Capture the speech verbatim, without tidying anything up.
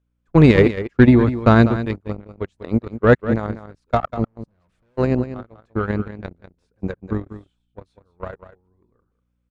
twenty-eight, Treaty was signed with England, which the English recognized Scotland as fully entitled to her independence, and that Bruce was her rightful ruler.